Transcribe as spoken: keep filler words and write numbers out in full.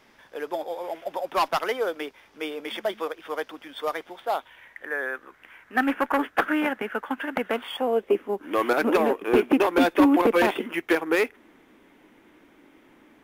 Le, bon, on, on, on peut en parler, mais, mais, mais je sais pas, il faudrait, il faudrait toute une soirée pour ça. Le... Non, mais il faut construire, il faut construire des belles choses. Il faut... Non, mais attends, euh, non, mais attends, pour un Palestine, tu permets